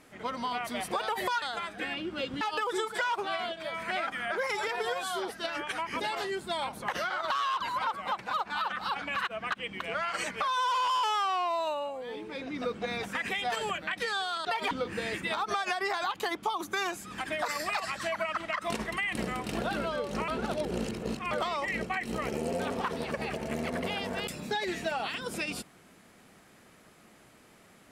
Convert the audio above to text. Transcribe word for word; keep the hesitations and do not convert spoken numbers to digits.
Put them on two steps. What the fuck? Man, you make me I knew you go. We ain't giving you two steps. I'm telling you something. I'm sorry. I messed up. I can't do that. Oh! Man, you make me look bad. I can't do it. I can't do it. You look bad. I'm not that he had. I can't post this. I tell you what I will. I tell you what I do with that Cobra Commander, though. Oh, you get your bike running. Say yourself. I don't say shit.